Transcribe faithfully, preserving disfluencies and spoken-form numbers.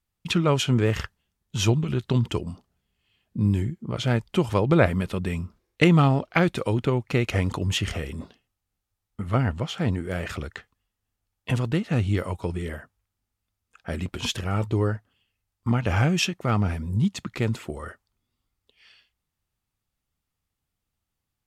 moeiteloos zijn weg zonder de tomtom. Nu was hij toch wel blij met dat ding. Eenmaal uit de auto keek Henk om zich heen. Waar was hij nu eigenlijk? En wat deed hij hier ook alweer? Hij liep een straat door, maar de huizen kwamen hem niet bekend voor.